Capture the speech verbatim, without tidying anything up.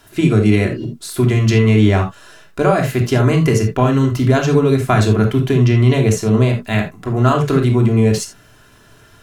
figo dire studio ingegneria, però effettivamente se poi non ti piace quello che fai, soprattutto ingegneria, che secondo me è proprio un altro tipo di università,